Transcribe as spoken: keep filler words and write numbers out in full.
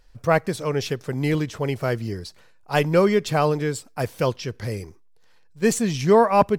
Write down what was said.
Practice ownership for nearly twenty-five years. I know your challenges. I felt your pain. This is your opportunity